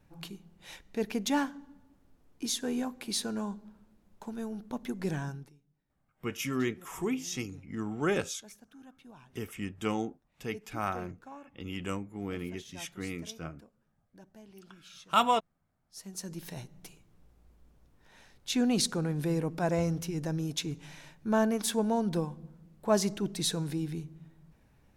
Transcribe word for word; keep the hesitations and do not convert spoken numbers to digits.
occhi, perché già i suoi occhi sono come un po' più grandi. But you're increasing your risk if you don't take time and you don't go in and get these screenings done. How about senza difetti? Ci uniscono in vero parenti ed amici, ma nel suo mondo quasi tutti sono vivi.